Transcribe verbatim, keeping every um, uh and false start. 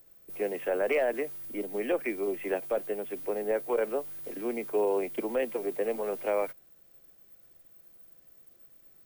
cuestiones salariales, y es muy lógico que si las partes no se ponen de acuerdo, el único instrumento que tenemos los trabajadores